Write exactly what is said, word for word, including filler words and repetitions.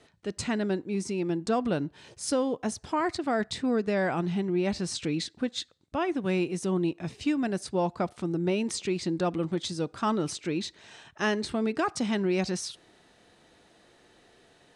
the Tenement Museum in Dublin. So as part of our tour there on Henrietta Street, which by the way is only a few minutes walk up from the main street in Dublin, which is O'Connell Street, and when we got to Henrietta